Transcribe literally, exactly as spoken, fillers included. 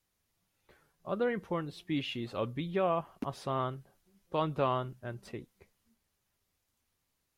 Other important species are biya, asan, pandan and teak.